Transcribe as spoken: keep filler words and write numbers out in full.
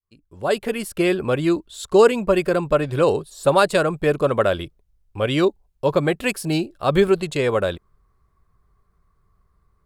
వైఖరి స్కేల్ మరియు స్కోరింగ్ పరికరం పరిధిలో సమాచారం పేర్కొనబడాలి మరియు ఒక మెట్రిక్స్ ని అభివృద్ధి చేయబడాలి.